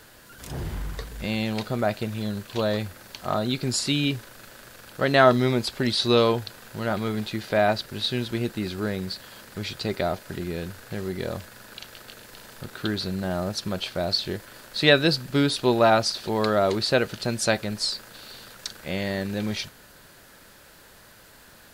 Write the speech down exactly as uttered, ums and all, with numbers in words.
and we'll come back in here and play. Uh, you can see right now our movement's pretty slow. We're not moving too fast, but as soon as we hit these rings, we should take off pretty good. There we go. We're cruising now. That's much faster. So yeah, this boost will last for, uh, we set it for ten seconds, and then we should